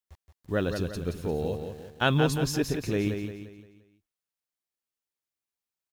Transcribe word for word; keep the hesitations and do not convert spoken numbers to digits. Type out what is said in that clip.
relative to before, and more specifically,